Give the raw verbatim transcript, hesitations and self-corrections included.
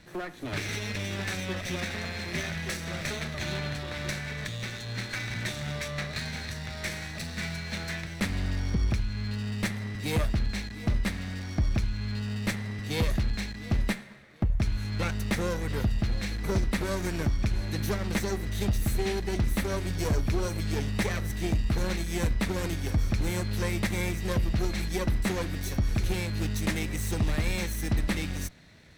Next night. Yeah. Yeah. Rock the corridor, pull the coroner. The drama's over, can't you feel the euphoria? Warrior, you cowards get cornier and cornier. We don't play games, never will we ever toy with ya. Can't with you niggas, so my answer to niggas.